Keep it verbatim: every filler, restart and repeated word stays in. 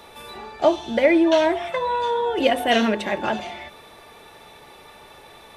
Oh, there you are. Hello. Yes, I don't have a tripod.